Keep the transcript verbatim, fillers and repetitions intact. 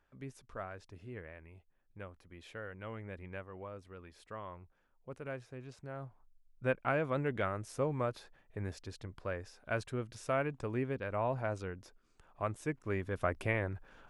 I'd be surprised to hear Annie. No, to be sure, knowing that he never was really strong. What did I say just now? That I have undergone so much in this distant place, as to have decided to leave it at all hazards, on sick leave if I can,